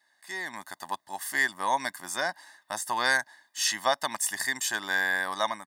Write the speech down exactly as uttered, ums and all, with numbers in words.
כתבות פרופיל ועומק וזה, ואז אתה רואה שבעת המצליחים של עולם הנדל"ן.